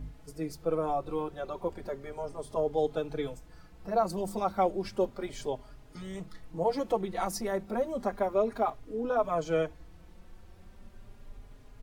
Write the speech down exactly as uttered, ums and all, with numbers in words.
z prvého a druhého dňa dokopy, tak by možno z toho bol ten triumf. Teraz vo Flachau už to prišlo. Mm, môže to byť asi aj pre ňu taká veľká úľava, že